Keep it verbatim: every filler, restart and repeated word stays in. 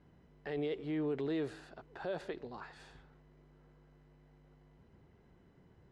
and yet you would live a perfect life